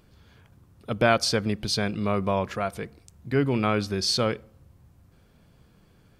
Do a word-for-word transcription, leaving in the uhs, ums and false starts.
about seventy percent mobile traffic. Google knows this, so